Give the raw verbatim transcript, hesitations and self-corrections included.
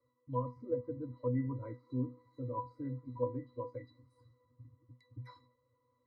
Marcel attended Hollywood High School, Saint Auxerre College, Los Angeles.